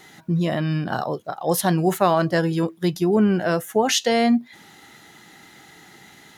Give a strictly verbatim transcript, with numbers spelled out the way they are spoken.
hier in, aus Hannover und der Region äh, vorstellen.